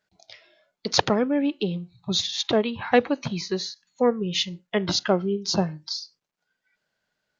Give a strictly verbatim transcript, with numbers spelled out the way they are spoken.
Its primary aim was to study hypothesis formation and discovery in science.